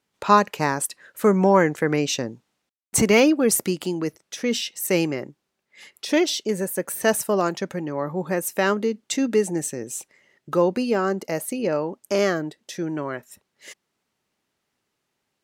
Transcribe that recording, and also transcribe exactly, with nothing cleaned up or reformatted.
podcast for more information. Today we're speaking with Trish Saman. Trish is a successful entrepreneur who has founded two businesses, Go Beyond S E O and True North.